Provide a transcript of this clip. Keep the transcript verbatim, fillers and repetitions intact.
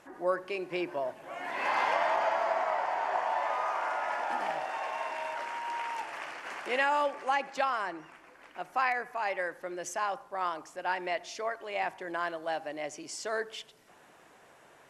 working people. You know, like John, a firefighter from the South Bronx that I met shortly after nine eleven as he searched